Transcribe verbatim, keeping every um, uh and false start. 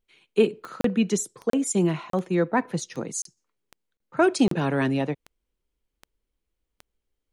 it could be displacing a healthier breakfast choice. Protein powder, on the other hand,